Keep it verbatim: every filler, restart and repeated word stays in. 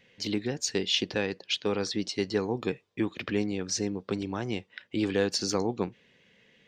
Делегация считает, что развитие диалога и укрепление взаимопонимания являются залогом